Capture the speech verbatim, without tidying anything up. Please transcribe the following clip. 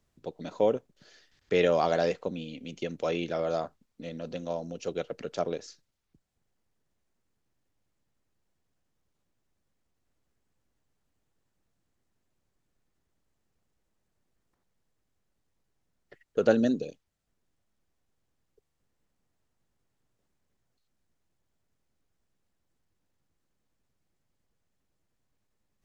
un poco mejor, pero agradezco mi, mi tiempo ahí, la verdad. Eh, no tengo mucho que reprocharles. Totalmente.